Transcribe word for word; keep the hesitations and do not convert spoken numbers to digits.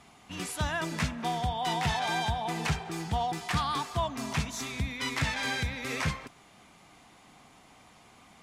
相願望，莫怕風雨雪。